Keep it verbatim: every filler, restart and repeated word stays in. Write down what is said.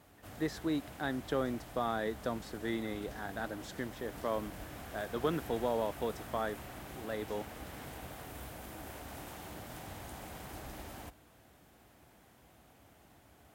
This week I'm joined by Dom Savini and Adam Scrimshire from uh, the wonderful World War forty-five label.